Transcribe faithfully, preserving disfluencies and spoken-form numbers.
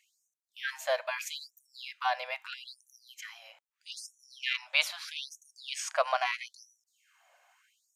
Sir बरसात ये पानी में क्लोरीन चाहिए। विश्व स्वास्थ्य दिवस कब मनाया जाता है?